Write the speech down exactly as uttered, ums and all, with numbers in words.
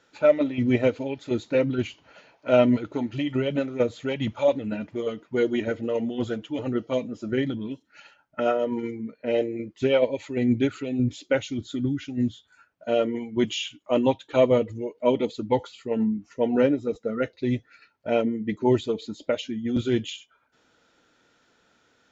family, we have also established um, a complete Readiness Ready partner network where we have now more than two hundred partners available. Um, and they are offering different special solutions um, which are not covered out of the box from, from Renesas directly um, because of the special usage